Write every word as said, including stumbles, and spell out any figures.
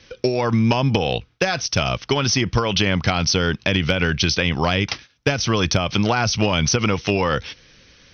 or mumble. That's tough. Going to see a Pearl Jam concert, Eddie Vedder just ain't right. That's really tough. And the last one, seven oh four.